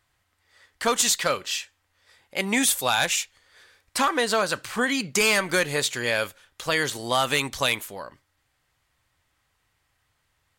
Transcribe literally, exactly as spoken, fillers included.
Coach is coach. And newsflash, Tom Izzo has a pretty damn good history of players loving playing for him.